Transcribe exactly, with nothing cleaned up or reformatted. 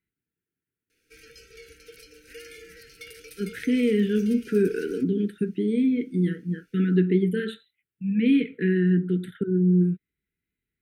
Après, j'avoue que dans notre pays, il y a, il y a pas mal de paysages, mais euh, d'autres